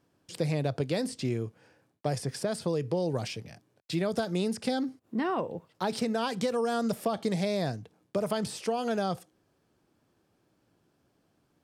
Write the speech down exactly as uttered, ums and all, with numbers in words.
the hand up against you by successfully bull rushing it. Do you know what that means, Kim? No. I cannot get around the fucking hand, but if I'm strong enough,